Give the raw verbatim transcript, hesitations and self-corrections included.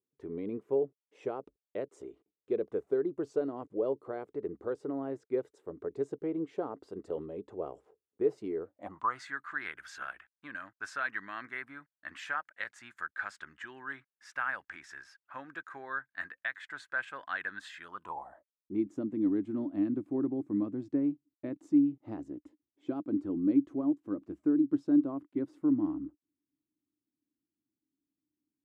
Too meaningful? Shop Etsy. Get up to thirty percent off well-crafted and personalized gifts from participating shops until May twelfth. This year, embrace your creative side. You know, the side your mom gave you. And shop Etsy for custom jewelry, style pieces, home decor, and extra special items she'll adore. Need something original and affordable for Mother's Day? Etsy has it. Shop until May twelfth for up to thirty percent off gifts for Mom.